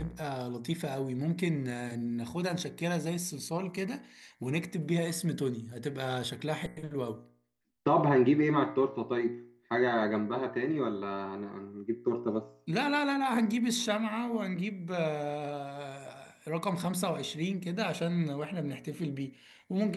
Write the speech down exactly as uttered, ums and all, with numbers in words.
تبقى لطيفة قوي. ممكن آه، ناخدها نشكلها زي الصلصال كده، ونكتب بيها اسم توني، هتبقى شكلها حلو قوي. طب هنجيب ايه مع التورتة؟ طيب حاجة جنبها تاني ولا هن- هنجيب تورتة بس؟ لا لا لا لا، هنجيب الشمعة وهنجيب آه، رقم خمسة وعشرين كده عشان واحنا بنحتفل بيه. وممكن